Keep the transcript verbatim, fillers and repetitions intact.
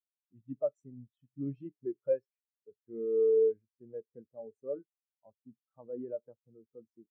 je dis pas que c'est une suite logique, mais presque, parce que je sais mettre quelqu'un au sol. Ensuite, travailler la personne au sol, c'est